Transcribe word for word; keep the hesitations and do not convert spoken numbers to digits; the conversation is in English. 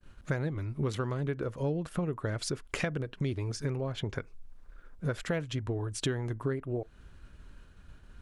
Van Emmen was reminded of old photographs of cabinet meetings in Washington, of strategy boards during the Great War.